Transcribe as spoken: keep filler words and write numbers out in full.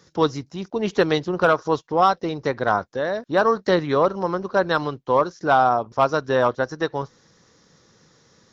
dispozitiv cu niște mențiuni care au fost toate integrate, iar ulterior, în momentul în care ne-am întors la faza de autorizație de construcție,